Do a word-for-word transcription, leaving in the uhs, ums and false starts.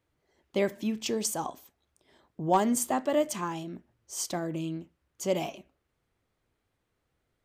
their future self, one step at a time, starting today.